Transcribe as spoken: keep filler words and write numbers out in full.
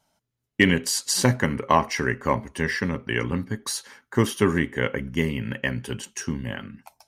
In its second archery competition at the Olympics, Costa Rica again entered two men.